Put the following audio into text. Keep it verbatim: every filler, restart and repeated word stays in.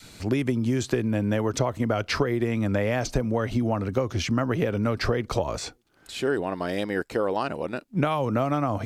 leaving Houston, and they were talking about trading, and they asked him where he wanted to go because you remember he had a no-trade clause. Sure, he wanted Miami or Carolina, wasn't it? No, no, no, no.